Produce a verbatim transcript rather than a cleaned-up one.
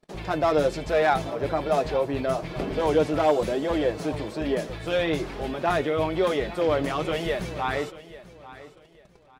看到的是这样，我就看不到球屏了，所以我就知道我的右眼是主视眼，所以我们待会就用右眼作为瞄准眼来。